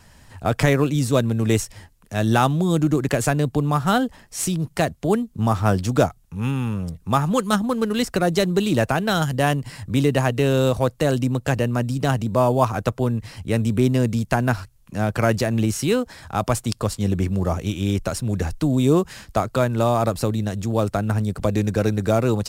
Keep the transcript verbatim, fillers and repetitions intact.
Uh, Khairul Izwan menulis, uh, lama duduk dekat sana pun mahal, singkat pun mahal juga. Hmm, Mahmud Mahmud menulis, kerajaan belilah tanah, dan bila dah ada hotel di Mekah dan Madinah di bawah ataupun yang dibina di tanah Uh, kerajaan Malaysia, uh, pasti kosnya lebih murah. Eh, eh tak semudah tu ya. Takkanlah Arab Saudi nak jual tanahnya kepada negara-negara macam